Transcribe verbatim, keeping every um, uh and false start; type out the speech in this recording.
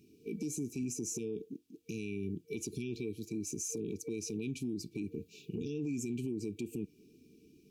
this is a thesis, so um, it's a qualitative thesis, so it's based on interviews with people. And all these interviews have different